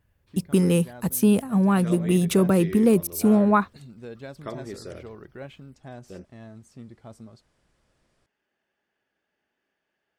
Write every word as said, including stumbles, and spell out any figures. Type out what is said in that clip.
ìpìlẹ̀ àti àwọn agbègbè ìjọba ìbílẹ̀ tí wọ́n wà. Come, he said. Then.